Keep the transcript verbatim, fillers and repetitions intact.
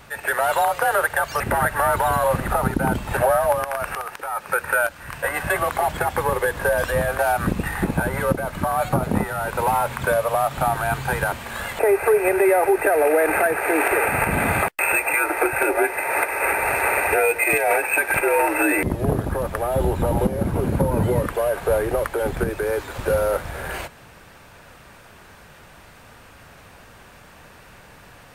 Mobile, down to the Coupler Park Mobile, it's probably about well and all that sort of stuff, but uh, your signal popped up a little bit uh, there, um, uh, you were about five by zero the last uh, the last time round, Peter. K three India Hotel, wind five three six. Thank you, the Pacific. Uh, K I six L Z. Walk across an oval somewhere, it's five watts, mate, so you're not doing too bad. Just, uh,